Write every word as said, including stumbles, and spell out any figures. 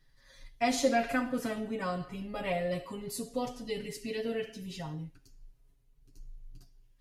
Esce dal campo sanguinante in barella e con il supporto del respiratore artificiale.